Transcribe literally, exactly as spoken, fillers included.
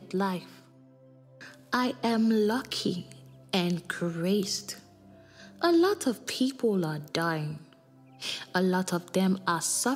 life. I am lucky and graced. A lot of people are dying. A lot of them are suffering.